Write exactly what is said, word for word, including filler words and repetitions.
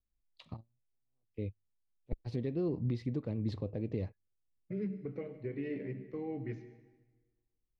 Oh, oke. Mas Jojo itu bis gitu kan, bis kota gitu ya? Hmm, betul. Jadi itu bis.